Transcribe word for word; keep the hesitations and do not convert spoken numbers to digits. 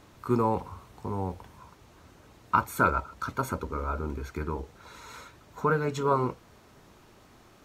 具のこの厚さが、硬さとかがあるんですけど、これが一番